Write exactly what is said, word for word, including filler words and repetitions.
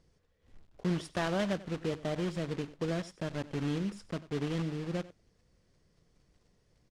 Constava de propietaris agrícoles terratinents que podien viure